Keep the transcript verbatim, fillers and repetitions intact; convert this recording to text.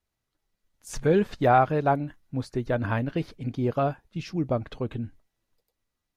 Zwölf Jahre lang musste Jan Heinrich in Gera die Schulbank drücken.